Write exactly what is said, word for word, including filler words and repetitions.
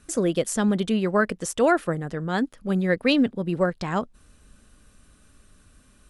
easily get someone to do your work at the store for another month when your agreement will be worked out.